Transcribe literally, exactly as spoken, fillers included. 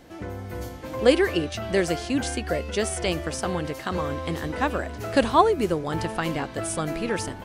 Later each, there's a huge secret just staying for someone to come on and uncover it. Could Holly be the one to find out that Sloane Peterson